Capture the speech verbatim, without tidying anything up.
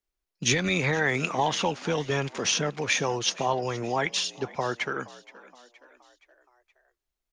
Jimmy Herring also filled in for several shows following White's departure.